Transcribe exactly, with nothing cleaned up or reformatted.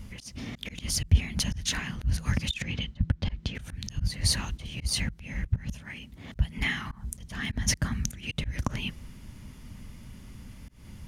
Your disappearance of the child was orchestrated to protect you from those who sought to usurp your birthright. But now, the time has come for you to reclaim